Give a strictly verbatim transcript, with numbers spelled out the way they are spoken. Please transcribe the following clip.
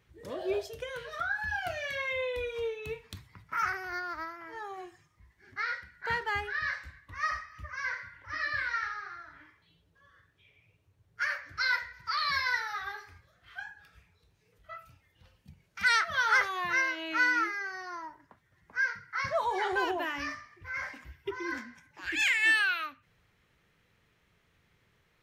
Oh, here she comes. Hi. Bye-bye. Bye-bye.